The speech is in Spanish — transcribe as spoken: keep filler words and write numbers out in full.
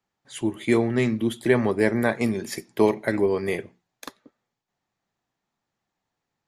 Surgió una industria moderna en el sector algodonero.